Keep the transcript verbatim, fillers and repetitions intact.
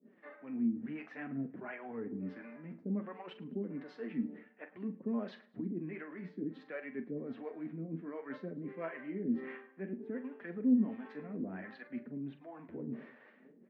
When we re-examine our priorities and make some of our most important decisions, at Blue Cross, we didn't need a research study to tell us what we've known for over seventy-five years, that at certain pivotal moments in our lives, it becomes more important